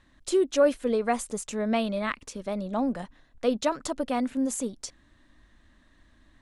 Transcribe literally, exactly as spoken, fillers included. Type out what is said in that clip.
Too joyfully restless to remain inactive any longer, they jumped up again from the seat.